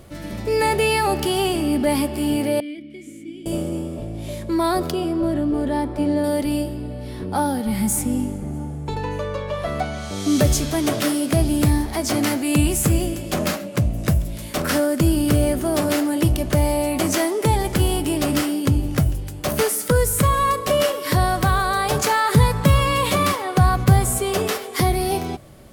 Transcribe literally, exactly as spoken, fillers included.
नदियों की बहती रेत सी, माँ की मुरमुराती लोरी और हंसी, बचपन की गलियां अजनबी सी, खो दिए वो इमली के पेड़ जंगल की गिलगी, फुसफुसाती हवाएं चाहते हैं वापसी हर एक